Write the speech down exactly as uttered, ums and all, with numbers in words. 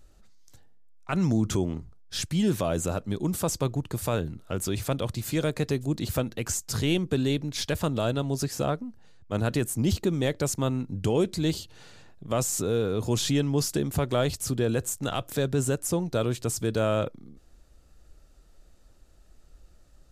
Anmutung, Spielweise hat mir unfassbar gut gefallen. Also ich fand auch die Viererkette gut. Ich fand extrem belebend Stefan Leiner, muss ich sagen. Man hat jetzt nicht gemerkt, dass man deutlich was äh, rochieren musste im Vergleich zu der letzten Abwehrbesetzung. Dadurch, dass wir da